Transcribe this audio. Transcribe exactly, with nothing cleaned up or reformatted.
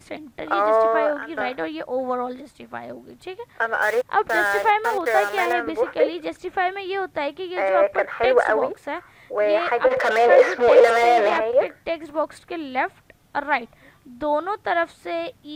Centre ये justify होगी, right, और ये ओवरऑल जस्टिफाई होगी, ठीक है। अब जस्टिफाई में होता क्या है बेसिकली, जस्टिफाई में ये होता है कि ये जो आपका टेक्स्ट बॉक्स है ये टेक्स्ट बॉक्स के लेफ्ट और राइट दोनों तरफ से